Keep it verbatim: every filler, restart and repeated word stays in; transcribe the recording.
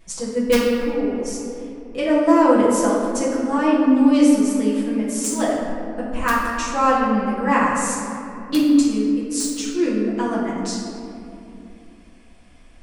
of the big pools. It allowed itself to glide noiselessly from its slip, a path trodden in the grass, into its true element.